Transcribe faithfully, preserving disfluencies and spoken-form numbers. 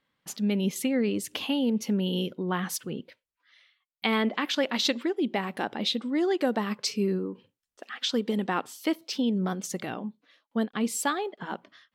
mini series came to me last week. And actually, I should really back up. I should really go back to, it's actually been about fifteen months ago when I signed up